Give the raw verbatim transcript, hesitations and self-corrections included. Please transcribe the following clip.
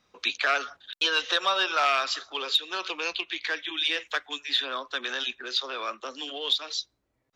tropical. Y en el tema de la circulación de la tormenta tropical Juliet está condicionado también el ingreso de bandas nubosas